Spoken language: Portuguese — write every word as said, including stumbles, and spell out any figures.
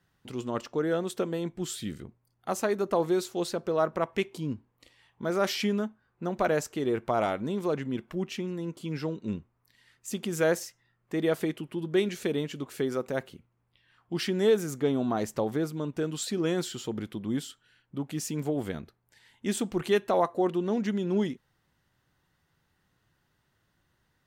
Contra os norte-coreanos também é impossível. A saída talvez fosse apelar para Pequim, mas a China não parece querer parar nem Vladimir Putin nem Kim Jong-un. Se quisesse, teria feito tudo bem diferente do que fez até aqui. Os chineses ganham mais talvez mantendo silêncio sobre tudo isso do que se envolvendo. Isso porque tal acordo não diminui